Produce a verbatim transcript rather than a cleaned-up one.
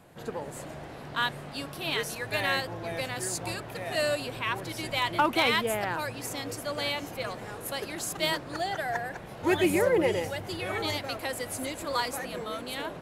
vegetables. Um, you can't. You're gonna you're gonna scoop the poo. You have to do that, and okay, that's yeah. the part you send to the landfill. But your spent litter with the urine in it. With the urine in it, because it's neutralized the ammonia.